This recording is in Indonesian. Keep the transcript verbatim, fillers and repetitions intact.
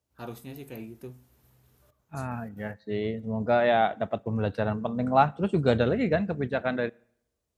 Harusnya sih kayak gitu. Ah, iya sih, semoga ya dapat pembelajaran penting lah. Terus juga ada lagi kan kebijakan dari